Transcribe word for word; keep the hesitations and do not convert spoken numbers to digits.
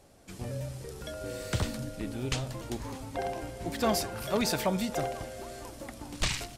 Les deux là. Oh, oh putain, ah oui, ça flambe vite.